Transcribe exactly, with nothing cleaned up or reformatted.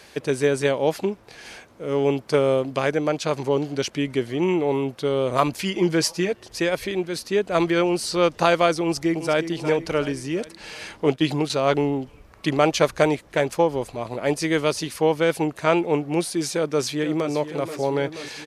Sehr, sehr offen. Und äh, beide Mannschaften wollten das Spiel gewinnen und äh, haben viel investiert, sehr viel investiert. Haben wir uns äh, teilweise uns gegenseitig neutralisiert. Und ich muss sagen, die Mannschaft kann ich keinen Vorwurf machen. Das Einzige, was ich vorwerfen kann und muss, ist ja, dass wir immer noch nach vorne